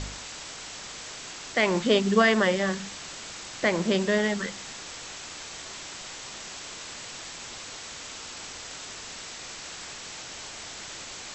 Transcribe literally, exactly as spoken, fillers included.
แต่งเพลงด้วยไหมอ่ะแต่งเพลงด้วยได้ไหม